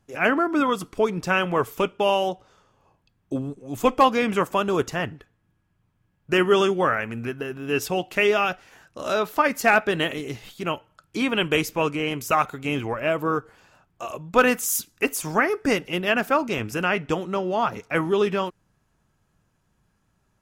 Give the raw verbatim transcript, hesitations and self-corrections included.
I remember there was a point in time where football football games were fun to attend. They really were. I mean, this whole chaos, uh, fights happen, you know, even in baseball games, soccer games, wherever. Uh, but it's it's rampant in N F L games, and I don't know why. I really don't.